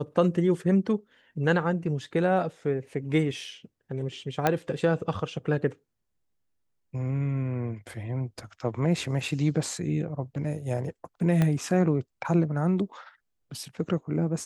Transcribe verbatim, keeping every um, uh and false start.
فطنت ليه وفهمته ان انا عندي مشكله في في الجيش، يعني مش مش عارف تاشيره تتاخر شكلها كده. امم فهمتك. طب ماشي ماشي، دي بس ايه، ربنا يعني ربنا هيسهل ويتحل من عنده. بس الفكرة كلها بس